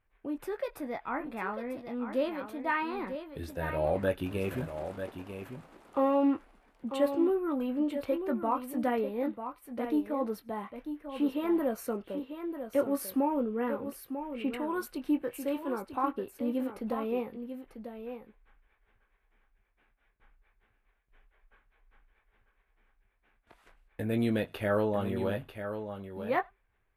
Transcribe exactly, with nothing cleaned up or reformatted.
We took it to the art we gallery to the and art gave gallery it to Diane. It Is to that Diane. all Becky gave you? all Becky gave you? Um, just um, when we were leaving to take the box to Diane, box to Becky Diane, called us back. Called she us handed back. us something. She handed us it something. was small and round. It was small and she round. told us to keep it she safe in our pocket and give it to Diane. And give it to Diane. And then you met Carol on your way? Carol on your way? Yep.